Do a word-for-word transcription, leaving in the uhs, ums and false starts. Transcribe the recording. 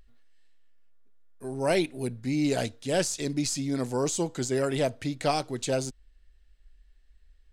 right would be, I guess, N B C Universal, because they already have Peacock, which has